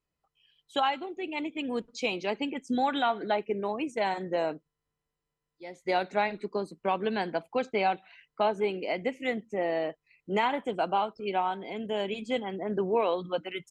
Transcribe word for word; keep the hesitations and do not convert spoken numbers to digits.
So I don't think anything would change. I think it's more lo- like a noise, and uh, yes, they are trying to cause a problem, and of course they are causing a different uh, narrative about Iran in the region and in the world, whether it's